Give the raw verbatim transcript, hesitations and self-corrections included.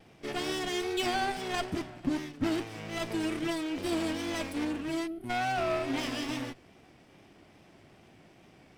Caragnola, put put put, la turlundun, la turlundona.